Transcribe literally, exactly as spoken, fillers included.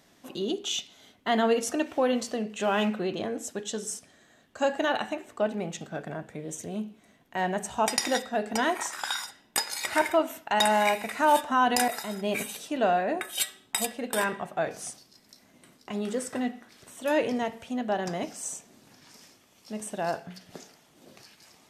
each. And now we're just going to pour it into the dry ingredients, which is coconut. I think I forgot to mention coconut previously. And that's half a kilo of coconut, cup of uh, cacao powder, and then a kilo, a whole kilogram of oats. And you're just going to throw in that peanut butter mix, mix it up.